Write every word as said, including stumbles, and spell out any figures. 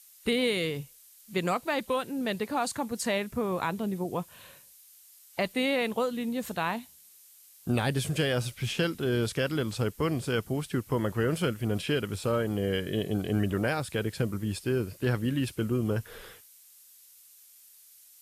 Det vil nok være i bunden, men det kan også komme på tale på andre niveauer. Er det en rød linje for dig? Nej, det synes jeg er altså specielt øh, skattelettelser i bunden, ser jeg positivt på. Man kunne eventuelt finansiere det ved så en, øh, en, en millionærskat eksempelvis. Det, det har vi lige spillet ud med.